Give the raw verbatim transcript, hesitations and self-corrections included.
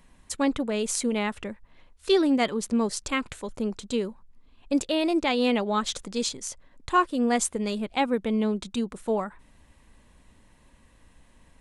went away soon after, feeling that it was the most tactful thing to do, and Anne and Diana washed the dishes, talking less than they had ever been known to do before.